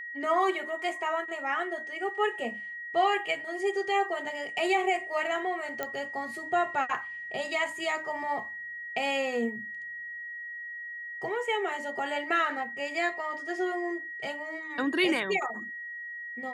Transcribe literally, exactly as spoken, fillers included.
No, yo creo que estaba nevando. Te digo por qué. Porque no sé si tú te das cuenta que ella recuerda momentos que con su papá ella hacía como, eh, ¿cómo se llama eso? Con la hermana, que ella cuando tú te subes en un, en Es un un trineo. esquión. No.